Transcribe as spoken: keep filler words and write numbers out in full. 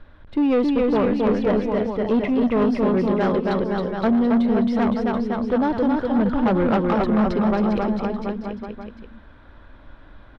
Two years before his death, Adrian Bolsover developed, unknown to himself, the not uncommon power of automatic writing.